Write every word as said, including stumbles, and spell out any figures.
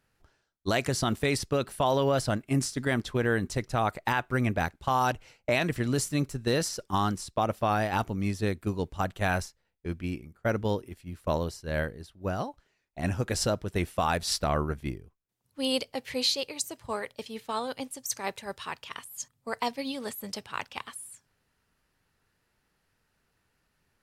Like us on Facebook, follow us on Instagram, Twitter, and TikTok at Bringing Back Pod. And if you're listening to this on Spotify, Apple Music, Google Podcasts, it would be incredible if you follow us there as well and hook us up with a five-star review. We'd appreciate your support if you follow and subscribe to our podcast, wherever you listen to podcasts.